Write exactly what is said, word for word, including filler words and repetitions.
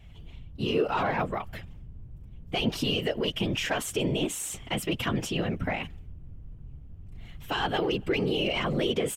You are our rock. Thank you that we can trust in this as we come to you in prayer. Father, we bring you our leaders